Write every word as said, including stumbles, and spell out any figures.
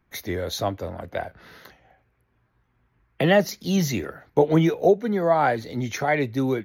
sixty or something like that. And that's easier. But when you open your eyes and you try to do it